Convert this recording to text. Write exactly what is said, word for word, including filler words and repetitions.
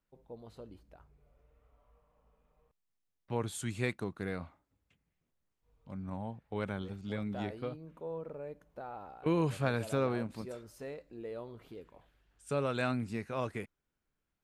como solista? Por Suijeco, creo. ¿O no? ¿O era León Respuesta Gieco? incorrecta. La Uf, vale, correcta era solo la vi un punto. opción C, León Gieco. Solo León Gieco. Ok.